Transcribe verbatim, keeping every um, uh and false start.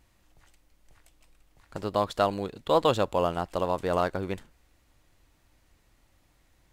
Katsotaan, onko täällä muu... Tuolla toisella puolella näyttää olevan vielä aika hyvin.